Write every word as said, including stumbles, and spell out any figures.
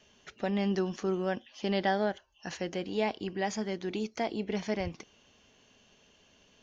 Disponen de un furgón generador, cafetería y plazas de turistas y preferentes.